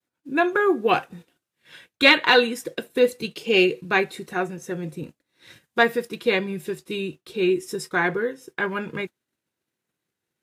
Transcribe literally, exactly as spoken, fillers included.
Number one, get at least fifty K by two thousand seventeen. By fifty K, I mean fifty K subscribers. I want to make